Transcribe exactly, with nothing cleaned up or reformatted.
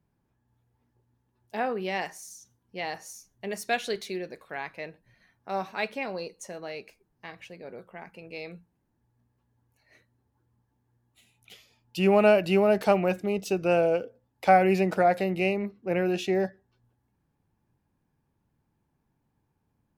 Oh, yes. Yes. And especially too to the Kraken. Oh, I can't wait to, like, actually go to a Kraken game. Do you wanna do you wanna come with me to the Coyotes and Kraken game later this year?